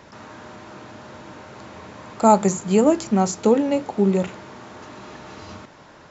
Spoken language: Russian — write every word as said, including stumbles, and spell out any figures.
как сделать настольный куллер